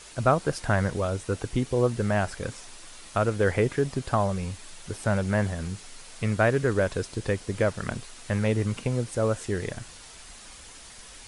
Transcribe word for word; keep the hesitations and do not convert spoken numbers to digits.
About this time it was that the people of Damascus, out of their hatred to Ptolemy, the son of Menhem, invited Aretas to take the government, and made him king of Celesyria.